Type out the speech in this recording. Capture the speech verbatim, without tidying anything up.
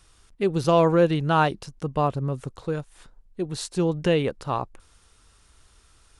It was already night at the bottom of the cliff. It was still day at top.